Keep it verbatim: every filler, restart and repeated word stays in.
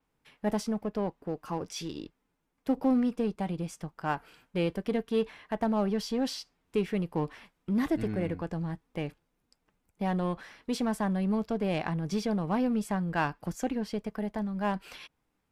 私のことをこう顔じっとこう見ていたりですとか、で、時々頭をよしよしっていうふうにこう撫でてくれることもあって、で、あの、ウィシュマさんの妹で、あの、次女のワヨミさんがこっそり教えてくれたのが、